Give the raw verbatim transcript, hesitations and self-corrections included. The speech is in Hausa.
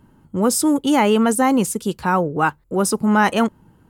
Wasu iyaye maza ne suke kawowa, wasu kuma 'yan